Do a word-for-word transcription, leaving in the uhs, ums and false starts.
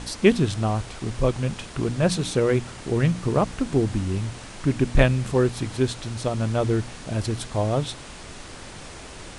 It is not repugnant to a necessary or incorruptible being to depend for its existence on another as its cause.